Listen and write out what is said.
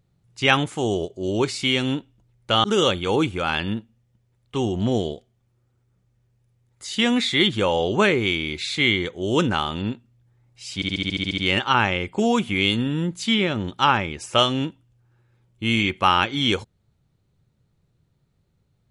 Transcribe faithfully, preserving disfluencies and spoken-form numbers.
将赴吴兴的乐游原。杜牧。青史有味是无能，惜言爱孤云敬爱僧。欲把一